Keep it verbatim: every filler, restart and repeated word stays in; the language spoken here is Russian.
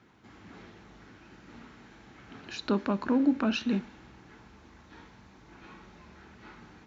что по кругу пошли